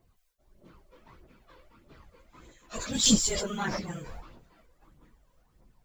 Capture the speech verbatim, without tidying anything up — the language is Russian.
Отключись это нахрен.